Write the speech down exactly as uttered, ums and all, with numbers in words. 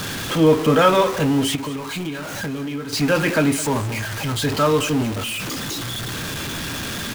Su doctorado en musicología en la Universidad de California, en los Estados Unidos.